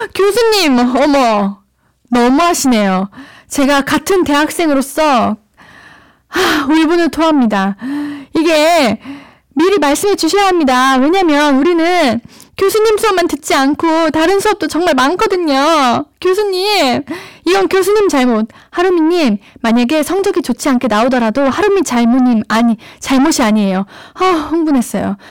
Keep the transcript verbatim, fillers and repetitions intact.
교수님, 어머, 너무하시네요. 제가 같은 대학생으로서 하, 울분을 토합니다. 이게 미리 말씀해 주셔야 합니다. 왜냐면 우리는 교수님 수업만 듣지 않고 다른 수업도 정말 많거든요. 교수님, 이건 교수님 잘못. 하루미님, 만약에 성적이 좋지 않게 나오더라도 하루미 잘못님 아니 잘못이 아니에요. 아, 흥분했어요.